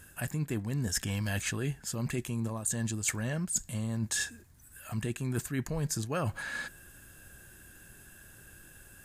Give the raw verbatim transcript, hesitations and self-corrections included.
I think they win this game, actually. So I'm taking the Los Angeles Rams, and I'm taking the three points as well.